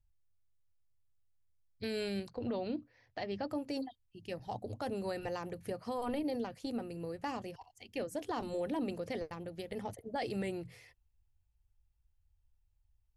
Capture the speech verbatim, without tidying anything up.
Ừ, cũng đúng. Tại vì các công ty này thì kiểu họ cũng cần người mà làm được việc hơn ấy, nên là khi mà mình mới vào thì họ sẽ kiểu rất là muốn là mình có thể làm được việc nên họ sẽ dạy mình.